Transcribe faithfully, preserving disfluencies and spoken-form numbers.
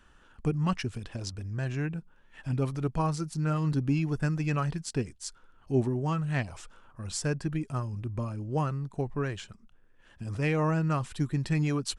but much of it has been measured, and of the deposits known to be within the United States, over one half are said to be owned by one corporation, and they are enough to continue its